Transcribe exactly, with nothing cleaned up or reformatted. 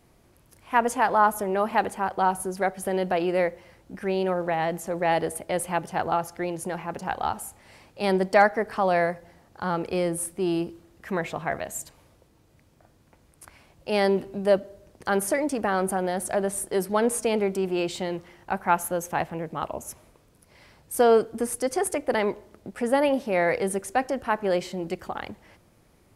Habitat loss or no habitat loss is represented by either green or red. So red is, is habitat loss, green is no habitat loss. And the darker color um, is the commercial harvest. And the uncertainty bounds on this, are this is one standard deviation across those five hundred models. So the statistic that I'm presenting here is expected population decline.